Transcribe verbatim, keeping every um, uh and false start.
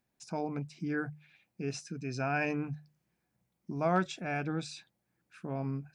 installment here is to design large adders from